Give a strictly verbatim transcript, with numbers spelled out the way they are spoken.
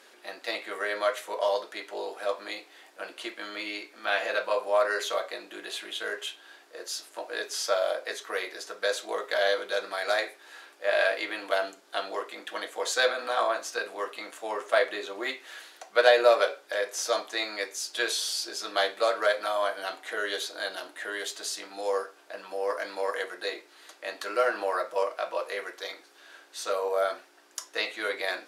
And thank you very much for all the people who helped me and keeping me my head above water so I can do this research. It's it's uh, it's great. It's the best work I ever done in my life. Uh, even when I'm working twenty-four seven now instead of working four or five days a week. But I love it. It's something, it's just, it's in my blood right now, and I'm curious, and I'm curious to see more and more and more every day, and to learn more about, about everything. So um, thank you again.